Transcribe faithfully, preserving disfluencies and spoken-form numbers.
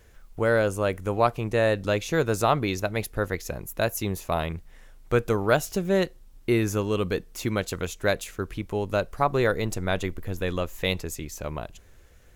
Whereas, like, The Walking Dead, like, sure, the zombies, that makes perfect sense. That seems fine. But the rest of it is a little bit too much of a stretch for people that probably are into magic because they love fantasy so much.